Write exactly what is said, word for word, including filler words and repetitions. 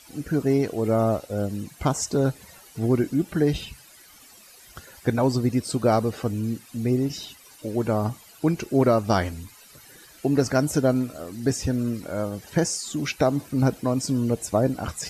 Püree oder ähm, Paste wurde üblich, genauso wie die Zugabe von Milch oder und oder Wein. Um das Ganze dann ein bisschen äh, festzustampfen, hat neunzehnhundertzweiundachtzig